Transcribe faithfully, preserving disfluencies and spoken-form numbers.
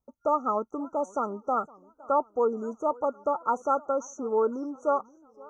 तो हांव तुमकां सांगतां, तो पयलींचो पत्तो आसा तो शिवोलीमचो